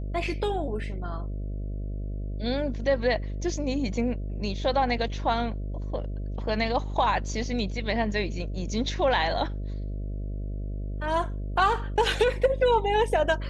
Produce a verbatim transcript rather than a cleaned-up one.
那是动物是吗？嗯，不对不对，就是你已经你说到那个窗和和那个画，其实你基本上就已经已经出来了。啊啊！但是我没有想到，